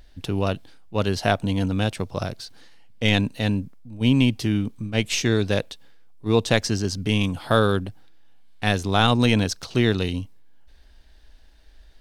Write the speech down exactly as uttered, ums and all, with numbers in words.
to what, what is happening in the Metroplex. And and we need to make sure that rural Texas is being heard as loudly and as clearly